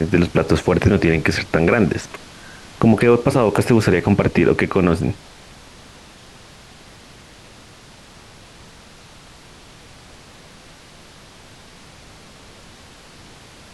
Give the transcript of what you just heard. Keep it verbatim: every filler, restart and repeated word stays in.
de los platos fuertes no tienen que ser tan grandes. ¿Cómo qué pasabocas te gustaría compartir o que conocen?